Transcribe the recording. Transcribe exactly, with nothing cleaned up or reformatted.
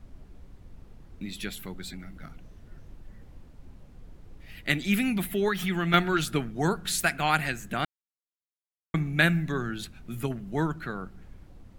And he's just focusing on God. And even before he remembers the works that God has done, he remembers the worker